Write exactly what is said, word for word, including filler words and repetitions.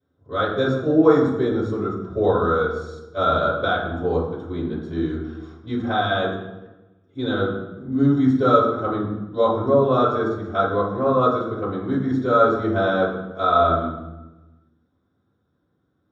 right? There's always been a sort of porous uh, back and forth between the two. You've had, you know, movie stars becoming rock and roll artists. You've had rock and roll artists becoming movie stars. You have, um,